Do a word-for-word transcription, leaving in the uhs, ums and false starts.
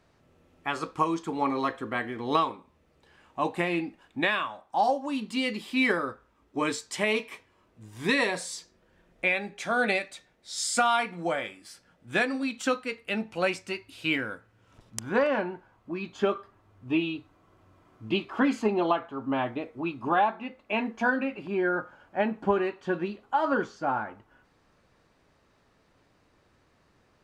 as opposed to one electromagnet alone. Okay, now all we did here was take this and turn it sideways. Then we took it and placed it here. Then we took the decreasing electromagnet, we grabbed it and turned it here and put it to the other side.